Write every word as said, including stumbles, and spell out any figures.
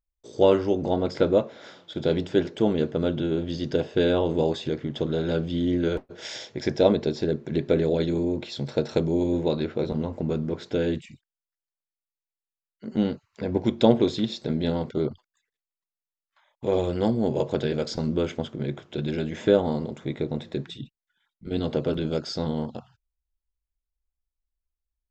trois jours grand max là-bas, parce que tu as vite fait le tour, mais il y a pas mal de visites à faire, voir aussi la culture de la, la ville, euh, et cetera. Mais tu as les palais royaux qui sont très très beaux, voir des, par exemple un combat de boxe thaï. tu- Hmm. Il y a beaucoup de temples aussi, si t'aimes bien un peu. Euh, non, bon, après t'as les vaccins de base, je pense que, mais que t'as déjà dû faire hein, dans tous les cas quand t'étais petit. Mais non, t'as pas de vaccin.